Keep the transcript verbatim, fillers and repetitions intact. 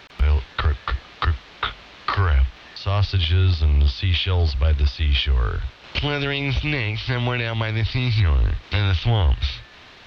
crap. Sausages and seashells by the seashore. Slithering snakes somewhere down by the seashore. In the swamps.